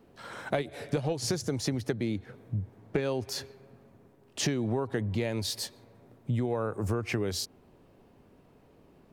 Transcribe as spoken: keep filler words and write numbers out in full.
I, the whole system seems to be built to work against your virtuous